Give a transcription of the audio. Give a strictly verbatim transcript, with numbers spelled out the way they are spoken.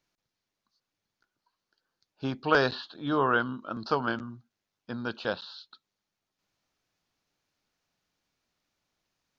He placed Urim and Thummim in the chest.